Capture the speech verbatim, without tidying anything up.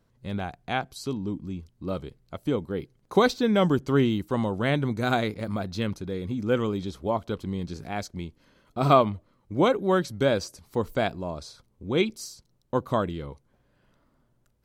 and I absolutely love it. I feel great. Question number three from a random guy at my gym today, and he literally just walked up to me and just asked me, um, what works best for fat loss, weights or cardio?